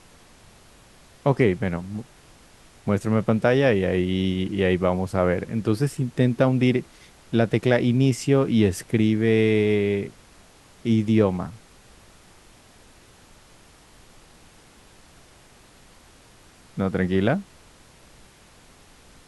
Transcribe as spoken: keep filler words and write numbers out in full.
Ok, bueno, mu- muéstrame pantalla y ahí, y ahí vamos a ver. Entonces intenta hundir la tecla inicio y escribe idioma. No, tranquila.